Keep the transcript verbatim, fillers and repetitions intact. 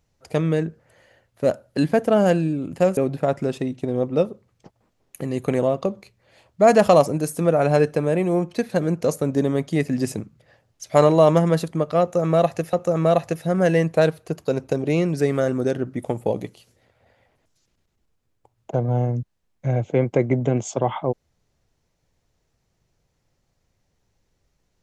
تكمل. فالفترة الثلاث لو دفعت له شيء كذا مبلغ انه يكون يراقبك، بعدها خلاص انت استمر على هذه التمارين وبتفهم انت اصلا ديناميكية الجسم. سبحان الله، مهما شفت مقاطع ما راح تفهم ما راح تفهمها لين تعرف تتقن التمرين زي ما المدرب بيكون فوقك. تمام. آه، فهمتك جدا الصراحة.